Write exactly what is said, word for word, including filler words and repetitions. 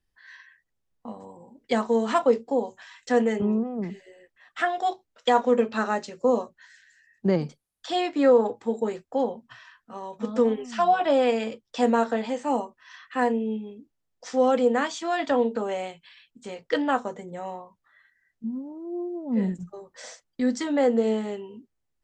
어 야구하고 있고 저는 그 음. 한국 야구를 봐 가지고 네. 이제 케이비오 보고 있고 어 보통 사 아. 월에 개막을 해서 한 구 월이나 시 월 정도에 이제 끝나거든요. 음. 그래서 요즘에는